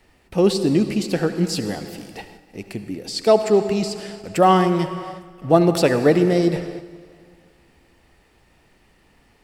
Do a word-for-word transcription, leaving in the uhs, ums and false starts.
Post a new piece to her Instagram feed. It could be a sculptural piece, a drawing. One looks like a ready-made.